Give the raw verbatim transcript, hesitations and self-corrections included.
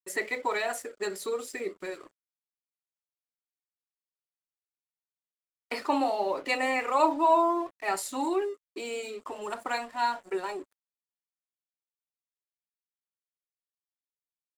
Sé que Corea del Sur sí, pero... Es como, tiene rojo, azul y como una franja blanca.